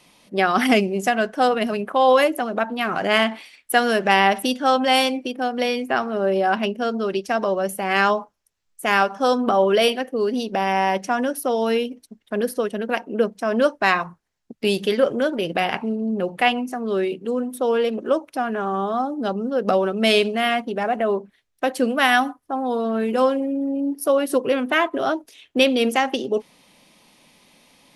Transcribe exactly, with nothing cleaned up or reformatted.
nhỏ hành cho nó thơm này, hành khô ấy, xong rồi băm nhỏ ra, xong rồi bà phi thơm lên, phi thơm lên xong rồi ờ, hành thơm rồi thì cho bầu vào xào, xào thơm bầu lên các thứ thì bà cho nước sôi, cho nước sôi cho nước lạnh cũng được, cho nước vào tùy cái lượng nước để bà ăn nấu canh, xong rồi đun sôi lên một lúc cho nó ngấm rồi bầu nó mềm ra thì bà bắt đầu cho trứng vào, xong rồi đun sôi sục lên một phát nữa, nêm nếm gia vị bột